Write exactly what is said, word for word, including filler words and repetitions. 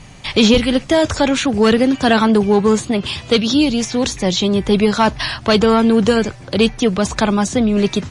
Жергілікті атқарушы орган Қарағанды облысының табиғи ресурстар және табиғат пайдалануды реттеу басқармасы мемлекеттік